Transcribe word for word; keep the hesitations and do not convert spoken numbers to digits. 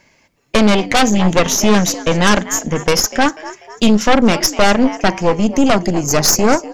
En el cas d'inversions en arts de pesca, informe extern que acrediti la utilització